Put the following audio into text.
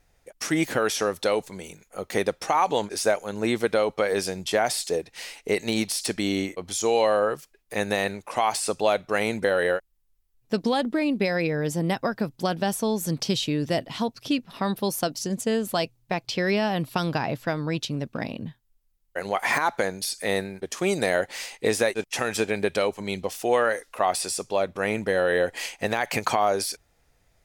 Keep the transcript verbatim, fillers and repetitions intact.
precursor of dopamine. Okay, the problem is that when levodopa is ingested, it needs to be absorbed and then cross the blood-brain barrier. The blood-brain barrier is a network of blood vessels and tissue that help keep harmful substances like bacteria and fungi from reaching the brain. And what happens in between there is that it turns it into dopamine before it crosses the blood-brain barrier, and that can cause